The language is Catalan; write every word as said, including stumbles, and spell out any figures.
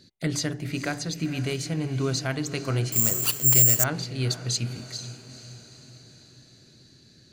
Els certificats es divideixen en dues àrees de coneixement: generals i específics.